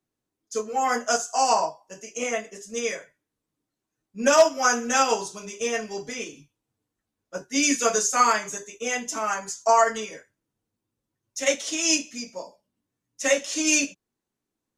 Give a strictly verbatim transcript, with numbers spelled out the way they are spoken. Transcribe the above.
to warn us all that the end is near. No one knows when the end will be, but these are the signs that the end times are near. Take heed, people. Take heed.